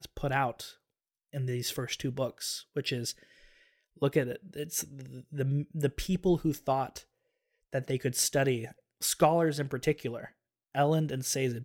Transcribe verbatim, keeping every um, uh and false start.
put out in these first two books, which is, look at it. It's the, the, the people who thought that they could study, scholars in particular, Elend and Sazed,